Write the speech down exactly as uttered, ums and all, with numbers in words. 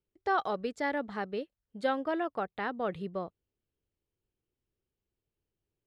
ତ ଅବିଚାର ଭାବେ ଜଙ୍ଗଲ କଟା ବଢ଼ିବ ।